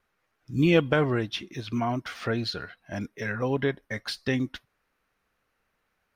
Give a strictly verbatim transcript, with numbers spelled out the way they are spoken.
Near Beveridge is Mount Fraser, an eroded extinct